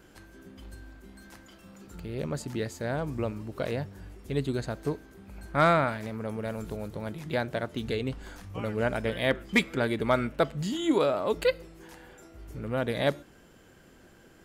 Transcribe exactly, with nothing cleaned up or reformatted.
Oke, masih biasa, belum buka ya. Ini juga satu. Ah, ini mudah-mudahan untung-untungan di, di antara tiga ini. Mudah-mudahan ada yang epic lagi tuh, mantap jiwa. Oke. Mudah-mudahan ada yang epic.